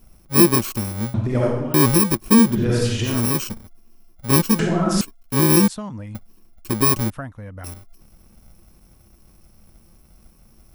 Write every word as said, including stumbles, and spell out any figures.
The ones only, frankly, about